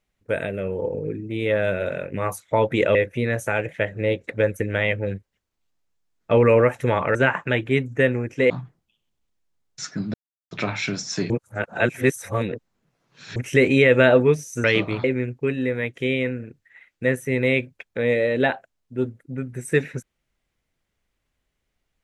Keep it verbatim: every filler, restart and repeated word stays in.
بقى لو ليا مع صحابي او في ناس عارفة هناك بنزل معاهم، او لو رحت مع زحمة جدا وتلاقي اسكندرية تروح شهر الصيف. ألف صفن، وتلاقيها بقى بص صح. قرايبي من كل مكان، ناس هناك آه لا، ضد ضد صفر.